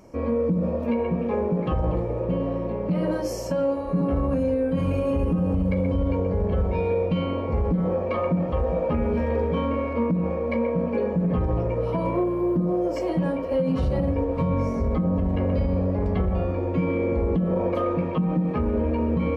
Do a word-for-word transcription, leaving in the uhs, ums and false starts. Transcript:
It was so weary. Holes in our patience.